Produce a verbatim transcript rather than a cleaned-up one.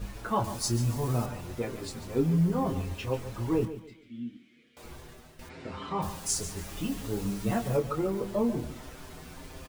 'Cause in Horai there is no knowledge of great evil. The hearts of the people never grow old.